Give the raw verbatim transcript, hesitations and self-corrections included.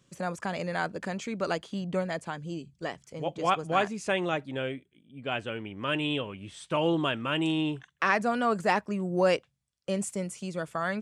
and I was kind of in and out of the country, but like he during that time he left. And what, just why, was why is he saying like, you know, you guys owe me money or you stole my money? I don't know exactly what instance he's referring